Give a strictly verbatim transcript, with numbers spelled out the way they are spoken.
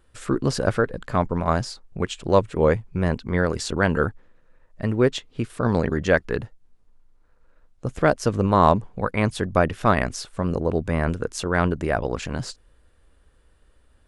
fruitless effort at compromise, which to Lovejoy meant merely surrender, and which he firmly rejected. The threats of the mob were answered by defiance from the little band that surrounded the abolitionists.